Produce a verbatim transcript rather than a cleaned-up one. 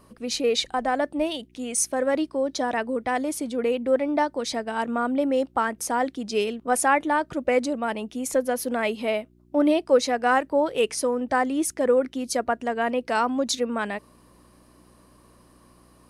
विशेष अदालत ने इक्कीस फरवरी को चारा घोटाले से जुड़े डोरंडा कोषागार मामले में पाँच साल की जेल व साठ लाख रुपए जुर्माने की सजा सुनाई है। उन्हें कोषागार को एक सौ उनतालीस करोड़ की चपत लगाने का मुजरिम माना।